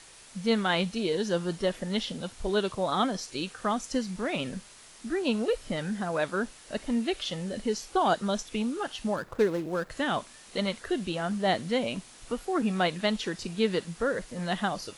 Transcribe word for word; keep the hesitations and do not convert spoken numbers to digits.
Dim ideas of a definition of political honesty crossed his brain, bringing with him, however, a conviction that his thought must be much more clearly worked out than it could be on that day, before he might venture to give it birth in the House of